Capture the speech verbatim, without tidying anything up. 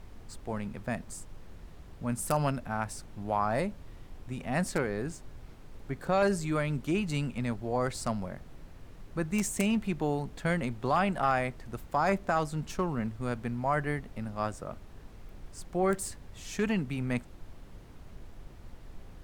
sporting events. When someone asks why, the answer is because you are engaging in a war somewhere. But these same people turn a blind eye to the five thousand children who have been martyred in Gaza. Sports shouldn't be mixed